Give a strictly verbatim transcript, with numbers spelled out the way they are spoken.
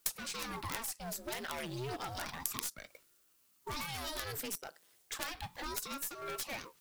Shaman asks, when are you online on Facebook? When are you online on Facebook? Try to post on some material.